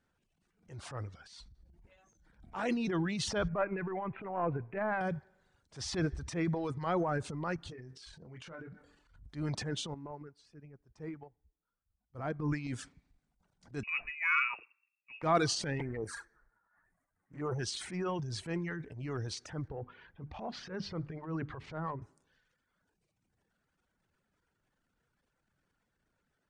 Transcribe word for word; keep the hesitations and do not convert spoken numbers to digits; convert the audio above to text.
in front of us. I need a reset button every once in a while as a dad to sit at the table with my wife and my kids, and we try to do intentional moments sitting at the table. But I believe that God is saying is, you are his field, his vineyard, and you are his temple. And Paul says something really profound.